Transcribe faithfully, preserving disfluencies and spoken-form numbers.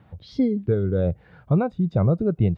是，对不对？好，那其实讲到这个点，